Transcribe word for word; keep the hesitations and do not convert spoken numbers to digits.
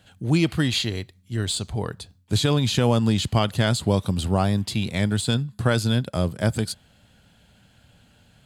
We appreciate your support. The Schilling Show Unleashed podcast welcomes Ryan T. Anderson, president of Ethics